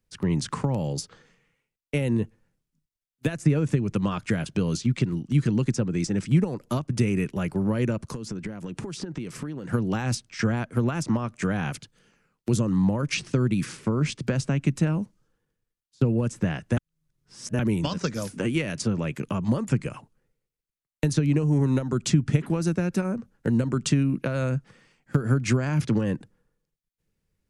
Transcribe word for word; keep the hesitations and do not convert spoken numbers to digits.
screens crawls. And that's the other thing with the mock drafts, Bill, is you can you can look at some of these, and if you don't update it like right up close to the draft, like poor Cynthia Freeland, her last draft, her last mock draft was on March thirty-first, best I could tell. So what's that? That I mean, a month ago. Yeah, it's a, like a month ago. And so you know who her number two pick was at that time? Her number two, uh, her her draft went